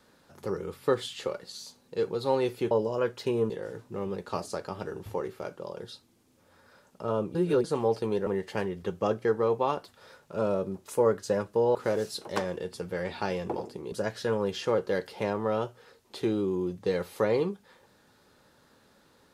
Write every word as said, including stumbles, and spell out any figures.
through First Choice. It was only a few. A lot of teams here normally cost like one hundred forty-five dollars. Um, you use a multimeter when you're trying to debug your robot. Um, for example, credits, and it's a very high-end multimeter. It's accidentally short their camera to their frame.